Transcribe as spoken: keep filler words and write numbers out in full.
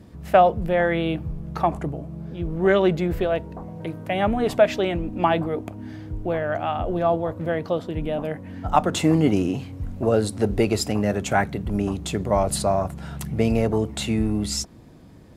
felt very comfortable. You really do feel like a family, especially in my group, where uh, we all work very closely together. Opportunity was the biggest thing that attracted me to BroadSoft. Being able to